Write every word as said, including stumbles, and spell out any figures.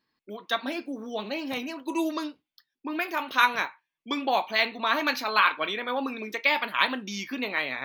กูจะไม่ให้กูห่วงได้ไงเนี่ยกูดูมึงมึงแม่งทำพังอ่ะมึงบอกแพลนกูมาให้มันฉลาดกว่านี้ได้ไหมว่ามึงมึงจะแก้ปัญหาให้มันดีขึ้นยังไงอ่ะ